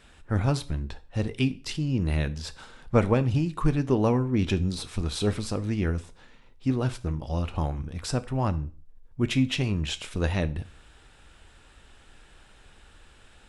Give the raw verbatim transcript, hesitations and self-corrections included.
Her husband had eighteen heads, but when he quitted the lower regions for the surface of the earth, he left them all at home except one, which he changed for the head.